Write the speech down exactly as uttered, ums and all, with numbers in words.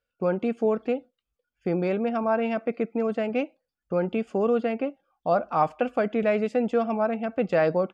Twenty four थे, female में हमारे यहाँ पे कितने हो जाएंगे ट्वेंटी फोर हो जाएंगे। और आफ्टर फर्टिलाइजेशन जो हमारे यहाँ पे जायगोट